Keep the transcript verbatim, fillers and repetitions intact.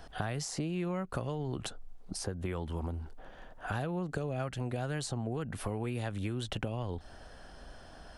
"I see you are cold," said the old woman. "I will go out and gather some wood, for we have used it all."